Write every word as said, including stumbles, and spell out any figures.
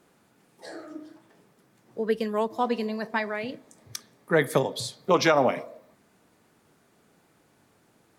We'll begin roll call, beginning with my right. Greg Phillips. Bill Genoway.